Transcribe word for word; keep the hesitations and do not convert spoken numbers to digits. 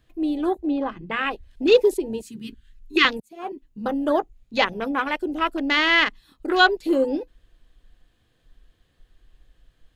มีลูกมีหลานได้นี่คือสิ่งมีชีวิตอย่างเช่นมนุษย์อย่างน้องๆและคุณพ่อคุณแม่รวมถึง